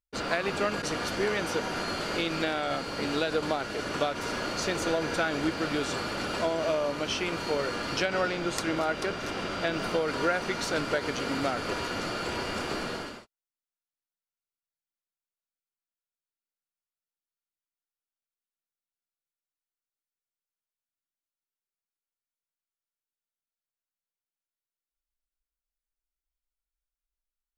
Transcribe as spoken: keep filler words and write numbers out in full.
Elytron is experienced in uh, in leather market, but since a long time we produce a machine for general industry market and for graphics and packaging market.